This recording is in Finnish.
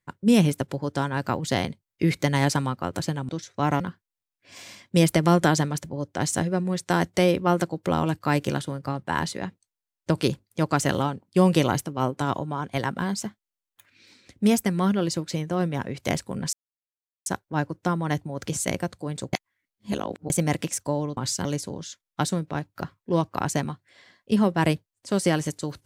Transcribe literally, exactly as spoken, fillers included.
miehistä puhutaan aika usein yhtenä ja samankaltaisena muutosvarana. Miesten valta-asemasta puhuttaessa on hyvä muistaa, ettei valtakuplaan ole kaikilla suinkaan pääsyä. Toki jokaisella on jonkinlaista valtaa omaan elämäänsä. Miesten mahdollisuuksiin toimia yhteiskunnassa vaikuttaa monet muutkin seikat kuin sukupuoli. Hello. Esimerkiksi koulu, massallisuus, asuinpaikka, luokka-asema, ihonväri, sosiaaliset suhteet